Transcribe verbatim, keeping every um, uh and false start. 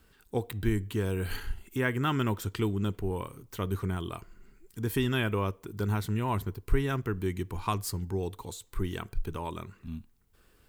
och bygger egna men också kloner på traditionella. Det fina är då att den här som jag har som heter Preamper bygger på Hudson Broadcast Preamp-pedalen. Mm.